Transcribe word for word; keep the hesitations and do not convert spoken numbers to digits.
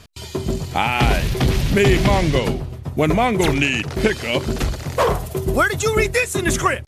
I, me, Mongo. When Mongo need pickup. Where did you read this in the script?